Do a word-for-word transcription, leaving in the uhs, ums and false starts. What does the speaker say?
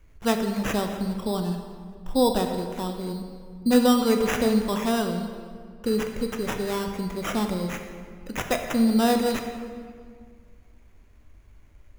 dragging herself from the corner. Poor Beverly Calhoun. No longer a disdainful heroine, gazed piteously out into the shadows, expecting the murderous